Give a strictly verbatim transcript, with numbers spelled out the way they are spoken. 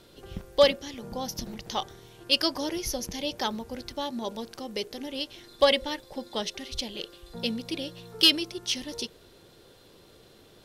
परिवार लोक असमर्थ। एक घरोई संस्थार काम करुवा मोहम्मद को वेतन रे परिवार खूब कष्ट चले। एमिति रे केमिति झीर